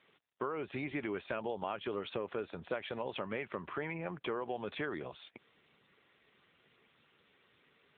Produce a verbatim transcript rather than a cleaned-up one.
Burrow's easy-to-assemble modular sofas and sectionals are made from premium, durable materials.